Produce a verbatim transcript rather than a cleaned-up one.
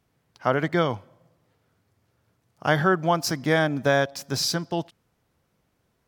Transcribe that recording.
How did it go? I heard once again that the simple